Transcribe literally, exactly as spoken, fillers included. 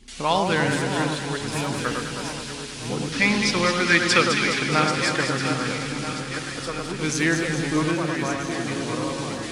But all their endeavors were to no purpose. What pains soever they took, they could not discover nothing. The vizier concluded